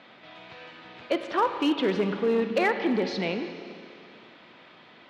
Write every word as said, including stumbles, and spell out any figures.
Its top features include air conditioning,